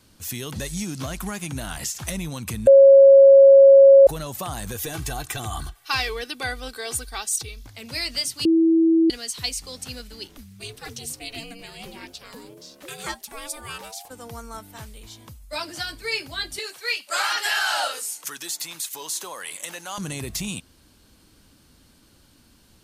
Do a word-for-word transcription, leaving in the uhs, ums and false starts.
field that you'd like recognized. Anyone can one oh five F M dot com. Hi, we're the Barville Girls Lacrosse team. And we're this week's Cinema's High School Team of the Week. We participated in the Million Yard Challenge and helped raise awareness for the One Love Foundation. Broncos on three. One, two, three. Broncos! For this team's full story and to nominate a team,